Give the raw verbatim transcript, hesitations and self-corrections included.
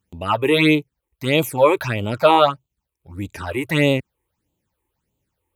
बाब रे, तें फळ खायनाका. विखारी तें.